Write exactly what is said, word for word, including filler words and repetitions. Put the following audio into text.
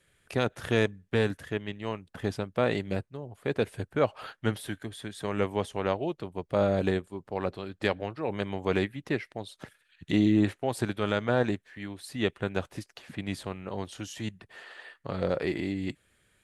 Cas très belle, très mignonne, très sympa. Et maintenant, en fait, elle fait peur. Même ce que, ce- si on la voit sur la route, on va pas aller pour la dire bonjour, même on va l'éviter, je pense. Et je pense qu'elle est dans la malle. Et puis aussi, il y a plein d'artistes qui finissent en, en suicide. Euh, et,